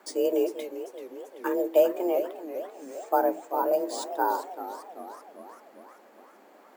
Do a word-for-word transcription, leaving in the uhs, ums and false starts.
seen it and taken it for a falling star.